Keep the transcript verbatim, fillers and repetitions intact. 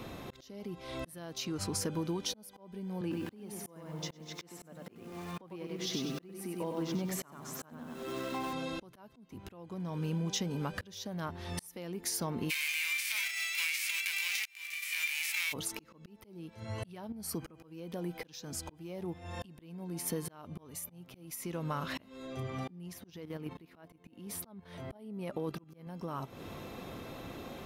Kćeri, za čiju su se budućnost pobrinuli prije svoje mučeničke smrti, povjerivši brizi obližnjeg samostana. Potaknuti progonom i mučenjima kršćana s Feliksom i koji su također poticali iz maorskih obitelji, javno su propovijedali kršćansku vjeru i brinuli se za bolesnike i siromahe. Nisu željeli prihvatiti islam, pa im je odrubljena glava.